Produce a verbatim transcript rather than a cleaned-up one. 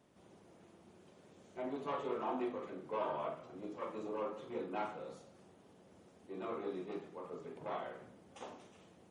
And you thought you were an omnipotent God, and you thought these were all trivial matters. You never really did what was required.